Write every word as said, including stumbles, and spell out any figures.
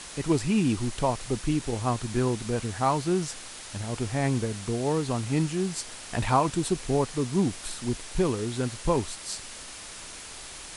It was he who taught the people how to build better houses, and how to hang their doors on hinges, and how to support the roofs with pillars and posts.